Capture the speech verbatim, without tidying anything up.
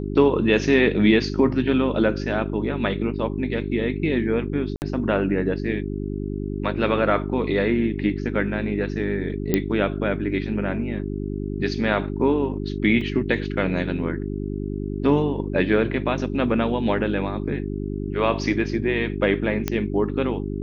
तो जैसे VS code तो चलो अलग से ऐप हो गया, माइक्रोसॉफ्ट ने क्या किया है कि एज्योर पे उसने सब डाल दिया। जैसे मतलब अगर आपको एआई ठीक से करना नहीं, जैसे एक कोई आपको एप्लीकेशन बनानी है जिसमें आपको स्पीच टू टेक्स्ट करना है कन्वर्ट, तो एज्योर के पास अपना बना हुआ मॉडल है वहाँ पे, जो आप सीधे सीधे पाइपलाइन से इंपोर्ट करो